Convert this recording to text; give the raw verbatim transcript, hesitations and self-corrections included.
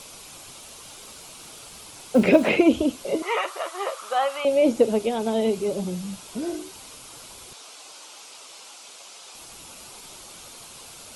かっこいい。だいぶイメージとかけ離れるけど。